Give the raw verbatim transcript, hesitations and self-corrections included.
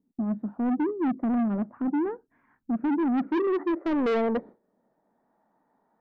مع صحابي، نتكلم على أصحابنا، المفروض المفروض نروح نصلي يعني، بس